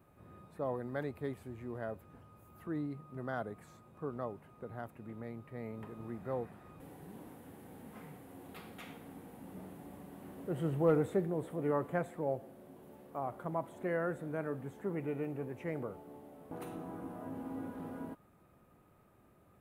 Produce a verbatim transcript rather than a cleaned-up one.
So in many cases you have three pneumatics per note that have to be maintained and rebuilt. This is where the signals for the orchestral uh, come upstairs and then are distributed into the chamber.